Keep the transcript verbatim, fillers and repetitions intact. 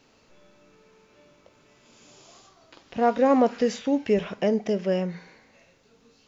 программа ты супер нтв